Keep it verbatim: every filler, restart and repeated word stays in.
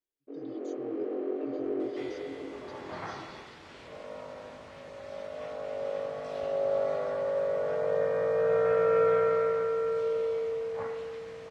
terechtvoeren en geen beginselen uitoefenen.